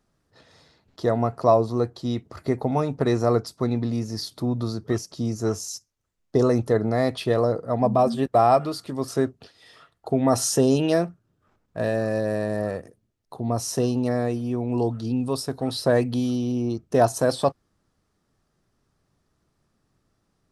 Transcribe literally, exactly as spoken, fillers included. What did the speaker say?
que é uma cláusula que, porque como a empresa ela disponibiliza estudos e pesquisas pela internet, ela é uma base de dados que você, com uma senha, é, com uma senha e um login, você consegue ter acesso a